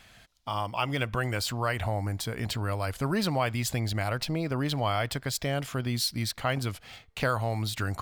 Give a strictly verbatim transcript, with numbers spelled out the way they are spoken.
Um, I'm going to bring this right home into, into real life. The reason why these things matter to me, the reason why I took a stand for these these kinds of care homes during